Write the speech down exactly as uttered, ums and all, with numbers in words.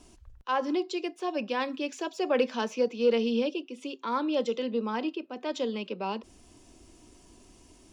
आधुनिक चिकित्सा विज्ञान की एक सबसे बड़ी खासियत ये रही है कि किसी आम या जटिल बीमारी के पता चलने के बाद